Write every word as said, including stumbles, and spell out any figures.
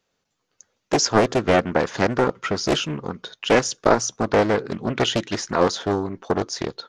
Bis heute werden bei Fender Precision- und Jazzbass-Modelle in unterschiedlichsten Ausführungen produziert.